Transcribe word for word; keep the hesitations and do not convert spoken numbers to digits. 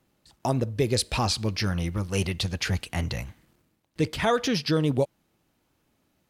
on the biggest possible journey related to the trick ending. The character's journey will